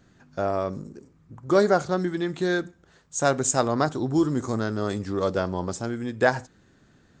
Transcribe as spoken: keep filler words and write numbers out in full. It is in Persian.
گاهی وقتا میبینیم که سر به سلامت عبور میکنن اینجور آدم ها. مثلا میبینید ده